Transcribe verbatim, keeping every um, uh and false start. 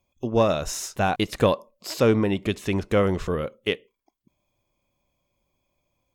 worse that it's got so many good things going for it. It